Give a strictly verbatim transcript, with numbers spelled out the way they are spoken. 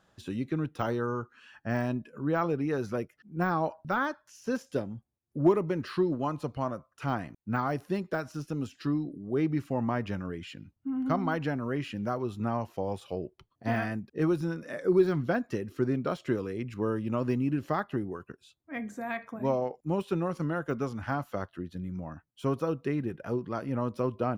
So you can retire. And reality is like now that system would have been true once upon a time. Now, I think that system is true way before my generation. Mm-hmm. Come my generation, that was now a false hope. Yeah. And it was an, it was invented for the industrial age where, you know, they needed factory workers. Exactly. Well, most of North America doesn't have factories anymore. So it's outdated, out, you know, it's outdone.